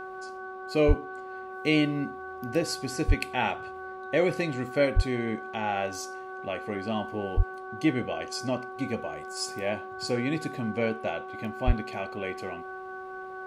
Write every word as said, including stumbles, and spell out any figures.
So in this specific app, everything's referred to as, like, for example, gigabytes, not gigabytes, yeah? So you need to convert that. You can find a calculator on